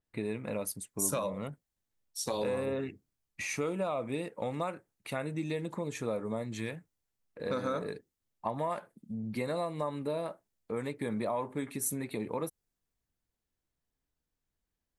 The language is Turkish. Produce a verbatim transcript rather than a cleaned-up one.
Teşekkür ederim Erasmus Sağ ol. programını. Sağ ol abi. Ee, Şöyle abi, onlar kendi dillerini konuşuyorlar Rumence. Hı hı. Ee, Ama genel anlamda örnek veriyorum, bir Avrupa ülkesindeki orası